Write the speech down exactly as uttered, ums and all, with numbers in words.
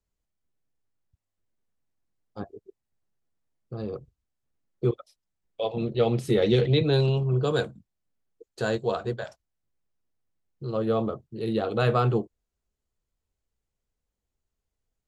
ใช่ใช่แบบคือแบบยอมยอมเสียเยอะนิดนึงมันก็แบบใจกว่าที่แบบเรายอมแบบอยากได้บ้านถูก